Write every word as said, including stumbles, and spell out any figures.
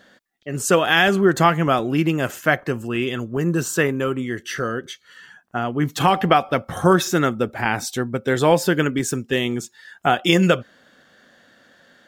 And so as we were talking about leading effectively and when to say no to your church, uh, we've talked about the person of the pastor, but there's also going to be some things uh, in the